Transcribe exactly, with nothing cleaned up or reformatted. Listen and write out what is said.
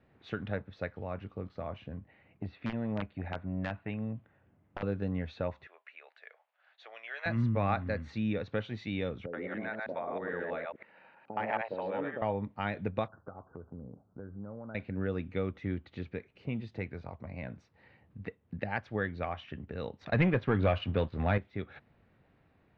certain type of psychological exhaustion is feeling like you have nothing other than yourself to appeal to. So when you're in that mm. spot, that C E O, especially C E Os, right? You're in that spot where you're like, I have to solve every problem. I the buck stops with me. There's no one I can really go to to just be, can you just take this off my hands? Th- that's where exhaustion builds. I think that's where exhaustion builds in life too.